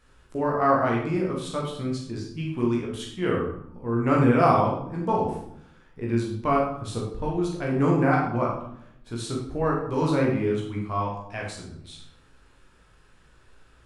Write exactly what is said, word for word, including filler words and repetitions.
For our idea of substance is equally obscure, or none at all, in both. It is but a supposed I know not what to support those ideas we call accidents.